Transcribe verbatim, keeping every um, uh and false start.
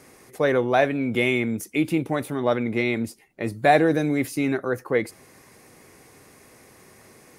played eleven games, eighteen points from eleven games is better than we've seen the Earthquakes.